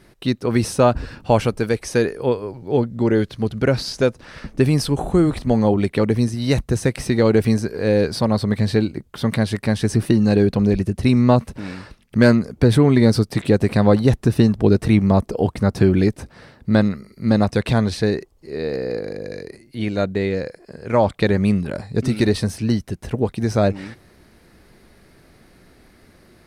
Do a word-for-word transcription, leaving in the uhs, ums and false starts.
och vissa har så att det växer och, och går ut mot bröstet. Det finns så sjukt många olika och det finns jättesexiga och det finns eh, sådana som, är kanske, som kanske, kanske ser finare ut om det är lite trimmat. Mm. Men personligen så tycker jag att det kan vara jättefint både trimmat och naturligt. Men, men att jag kanske eh, gillar det rakare mindre. Jag tycker mm. det känns lite tråkigt. Det är så här... Mm.